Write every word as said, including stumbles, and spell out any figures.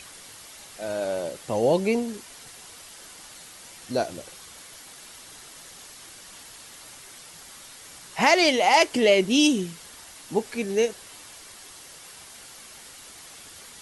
آه، طواجن. لا لا. هل الأكلة دي ممكن ن...